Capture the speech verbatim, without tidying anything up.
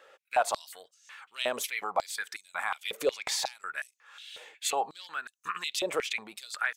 That's awful. Rams favored by fifteen and a half. It feels like Saturday. So Millman, it's interesting because I